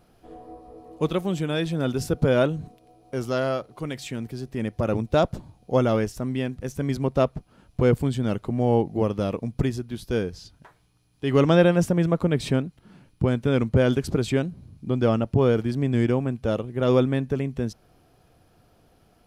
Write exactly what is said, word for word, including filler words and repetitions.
Otra función adicional de este pedal es la conexión que se tiene para un tap, o a la vez también este mismo tap puede funcionar como guardar un preset de ustedes. De igual manera, en esta misma conexión pueden tener un pedal de expresión donde van a poder disminuir o aumentar gradualmente la intensidad.